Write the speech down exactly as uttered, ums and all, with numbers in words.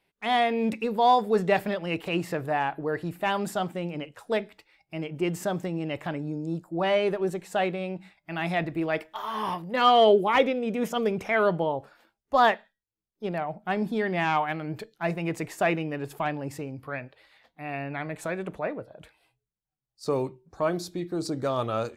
And Evolve was definitely a case of that, where he found something and it clicked, and it did something in a kind of unique way that was exciting, and I had to be like, oh no, why didn't he do something terrible? But, you know, I'm here now, and I think it's exciting that it's finally seeing print, and I'm excited to play with it. So Prime Speakers Agana